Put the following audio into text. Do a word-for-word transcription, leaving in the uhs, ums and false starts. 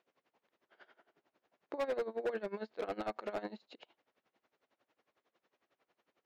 Павел Воля, мы страна крайностей.